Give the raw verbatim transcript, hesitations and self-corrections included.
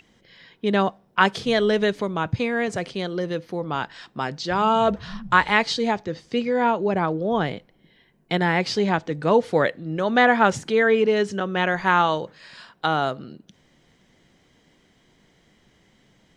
You know, I can't live it for my parents. I can't live it for my, my job. I actually have to figure out what I want, and I actually have to go for it. No matter how scary it is, no matter how, um,